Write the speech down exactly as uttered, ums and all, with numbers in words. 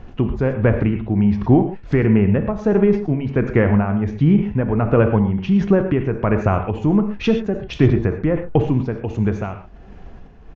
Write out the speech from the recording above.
Vstupce ve Frýdku Místku firmy Nepa Service u Místeckého náměstí nebo na telefonním čísle pět set padesát osm šest set čtyřicet pět osm set osmdesát.